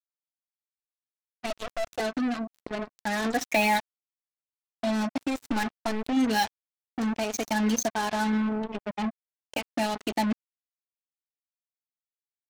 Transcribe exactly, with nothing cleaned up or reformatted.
banyak kan, terus kayak yang apa sih, smartphone tuh nggak sampai secanggih sekarang gitu kan, kayak kalau kita